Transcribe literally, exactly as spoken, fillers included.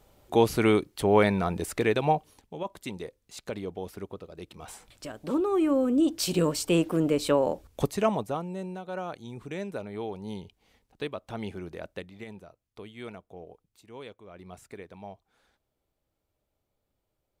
行する腸炎なんですけれども、ワクチンでしっかり予防することができます。じゃあどのように治療していくんでしょう。こちらも残念ながらインフルエンザのように、例えばタミフルであったりリレンザというようなこう治療薬がありますけれども、